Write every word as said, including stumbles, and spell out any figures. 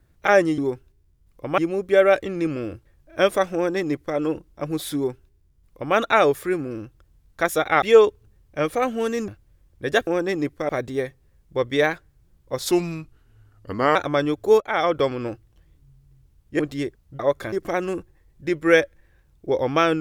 anyiwo ɔman yi mu biara nni mu ɛmfa ho ne nipa no ahosuo ɔman a ofiri mu kasa a bio ɛmfa ho ne n'agya ho ne nipa padeɛ bɔbea ɔsom anaa amanyɔkuo a ɔdɔm no yɛmudie a ɔka nipa no de brɛ wɔ ɔman